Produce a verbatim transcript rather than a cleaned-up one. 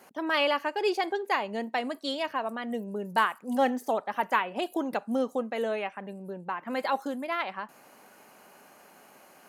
ทำไมล่ะคะก็ดิฉันเพิ่งจ่ายเงินไปเมื่อกี้อะค่ะประมาณ หนึ่งหมื่น บาทเงินสดอะค่ะจ่ายให้คุณกับมือคุณไปเลยอะค่ะ หนึ่งหมื่น บาททำไมจะเอาคืนไม่ได้อะคะ